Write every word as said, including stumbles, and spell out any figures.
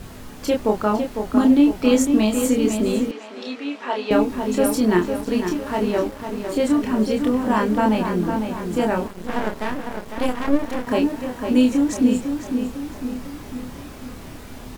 चेपकआव मोननै test match सिरिजनि गिबि फारियाव सचिनआ ब्रैथि फारियाव सेजौ थामजिद' रान बानायदोंमोन, जेराव भारतआ देरहानो थाखाय नैजौ स्निजि